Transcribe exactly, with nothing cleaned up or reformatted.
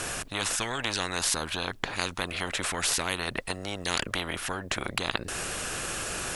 The authorities on this subject have been heretofore cited and need not be referred to again.